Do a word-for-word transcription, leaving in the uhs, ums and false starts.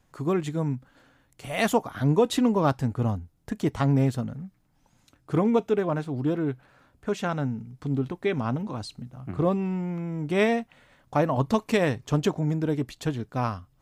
그걸 지금 계속 안 거치는 것 같은 그런, 특히 당내에서는 그런 것들에 관해서 우려를 표시하는 분들도 꽤 많은 것 같습니다. 음. 그런 게 과연 어떻게 전체 국민들에게 비춰질까?